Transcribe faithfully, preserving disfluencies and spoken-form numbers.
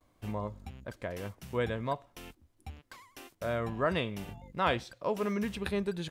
Man, even kijken. Hoe heet de map? Uh, running. Nice. Over een minuutje begint het, dus